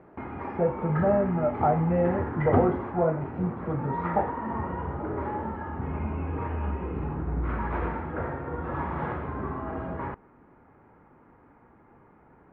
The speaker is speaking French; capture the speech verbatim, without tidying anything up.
Cette même année, il reçoit le titre de sport.